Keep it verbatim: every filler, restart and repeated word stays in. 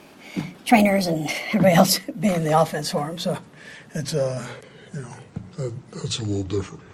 trainers and everybody else being the offense for them. So it's, uh, you know, that, that's a little different.